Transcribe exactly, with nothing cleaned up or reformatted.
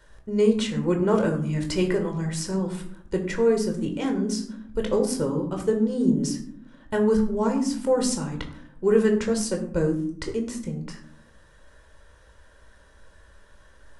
Nature would not only have taken on herself the choice of the ends, but also of the means, and with wise foresight would have entrusted both to instinct.